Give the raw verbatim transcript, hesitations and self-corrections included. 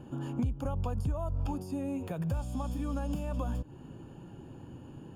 не пропадет путей. Когда смотрю на небо,